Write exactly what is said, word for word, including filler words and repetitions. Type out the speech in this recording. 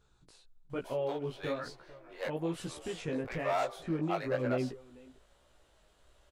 But all was dark, although suspicion attached to a Negro named